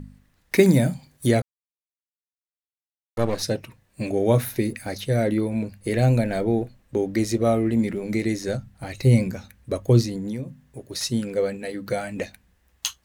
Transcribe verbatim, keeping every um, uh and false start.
Kenya ya basatu ng'owaffe akyali omu era nga nabo boogezi ba lulimi Lungereza ate nga bakozi nnyo okusinga Bannayuganda.